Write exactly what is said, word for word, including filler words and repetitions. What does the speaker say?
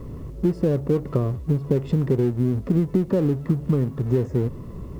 इस एयरपोर्ट का इंस्पेक्शन करेगी। क्रिटिकल इक्विपमेंट जैसे